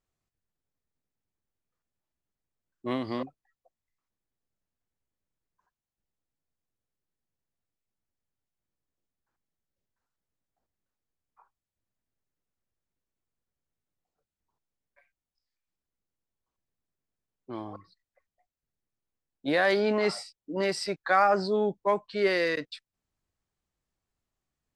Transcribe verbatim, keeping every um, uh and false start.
Uhum. Hum. E aí, nesse, nesse caso, qual que é, tipo,